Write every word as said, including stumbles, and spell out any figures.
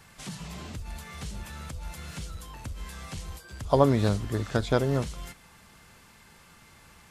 Alamayacağız burayı. Kaçarın yok.